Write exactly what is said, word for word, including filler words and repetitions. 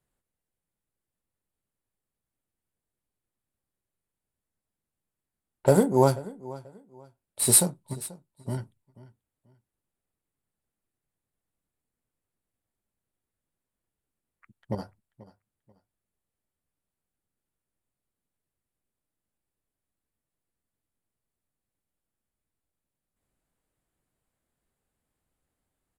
T'as vu? Ouais, c'est ça. Mm. Ouais.